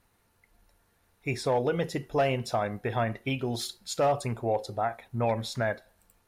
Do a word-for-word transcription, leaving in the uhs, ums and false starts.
He saw limited playing time behind Eagles starting quarterback Norm Snead.